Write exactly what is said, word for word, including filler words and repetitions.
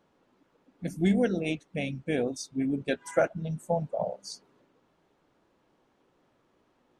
If we were late paying bills, we would get threatening phone calls.